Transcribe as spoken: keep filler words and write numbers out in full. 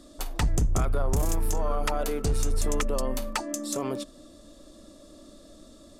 I got room for a hottie, this is two though. So much